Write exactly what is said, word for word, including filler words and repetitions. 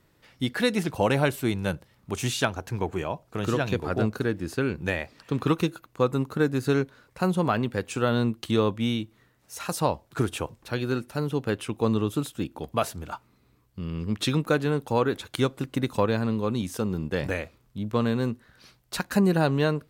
이 크레딧을 거래할 수 있는 뭐 주식시장 같은 거고요. 그런 그렇게 시장인 받은 거고. 크레딧을 네. 그럼 그렇게 받은 크레딧을 탄소 많이 배출하는 기업이 사서 그렇죠. 자기들 탄소 배출권으로 쓸 수도 있고. 맞습니다. 음, 지금까지는 거래 기업들끼리 거래하는 거는 있었는데 네. 이번에는 착한 일 하면